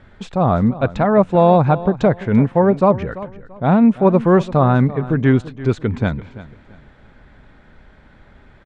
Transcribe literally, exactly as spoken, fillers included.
This time, a teraflaw had protection for its object, and for the first time it produced discontent.